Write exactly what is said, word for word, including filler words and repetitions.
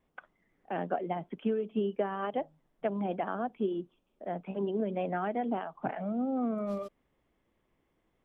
à, gọi là security guard đó. Trong ngày đó thì à, theo những người này nói đó là khoảng